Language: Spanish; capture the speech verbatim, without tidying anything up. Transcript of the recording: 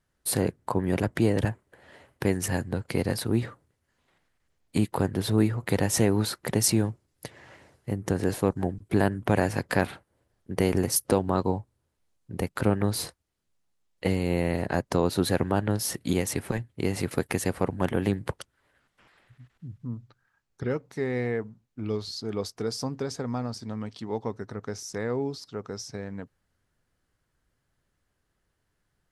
se comió la piedra pensando que era su hijo. Y cuando su hijo, que era Zeus, creció, entonces formó un plan para sacar del estómago de Cronos eh, a todos sus hermanos y así fue, y así fue que se formó el Olimpo. Ujú. Creo que los, eh, los tres son tres hermanos, si no me equivoco, que creo que es Zeus, creo que es eh,